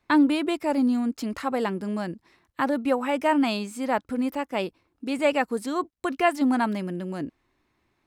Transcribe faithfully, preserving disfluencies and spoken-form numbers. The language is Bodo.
आं बे बेकारीनि उनथिं थाबायलांदोंमोन आरो बेवहाय गारनाय जिरादफोरनि थाखाय बे जायगाखौ जोबोद गाज्रि मोनामनाय मोनदोंमोन।